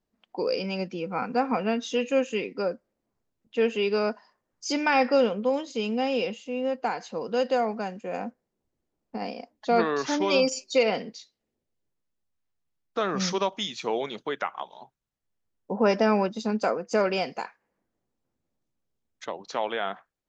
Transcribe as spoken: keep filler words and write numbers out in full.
鬼那个地方，但好像其实就是一个就是一个既卖各种东西，应该也是一个打球的地儿，我感觉。哎呀，叫 Tennis Giant。但是说到壁球，你会打吗？不会，但是我就想找个教练打。找个教练？